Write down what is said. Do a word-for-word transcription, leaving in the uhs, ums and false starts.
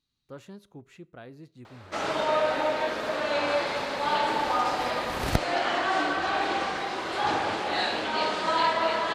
तशेंच खुबशीं प्रायझीस जिखून